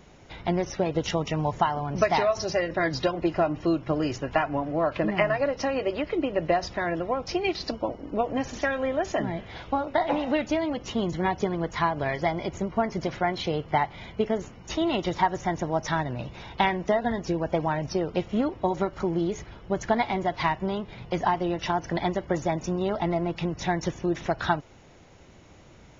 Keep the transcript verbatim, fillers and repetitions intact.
And this way the children will follow in steps. But you also say to the parents, don't become food police, that that won't work. And, no. and I got to tell you that you can be the best parent in the world. Teenagers won't, won't necessarily listen. Right. Well, I mean, we're dealing with teens. We're not dealing with toddlers. And it's important to differentiate that because teenagers have a sense of autonomy. And they're going to do what they want to do. If you over-police, what's going to end up happening is either your child's going to end up resenting you and then they can turn to food for comfort.